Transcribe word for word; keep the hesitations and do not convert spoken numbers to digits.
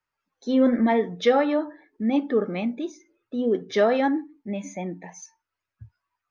Kiun malĝojo ne turmentis, tiu ĝojon ne sentas.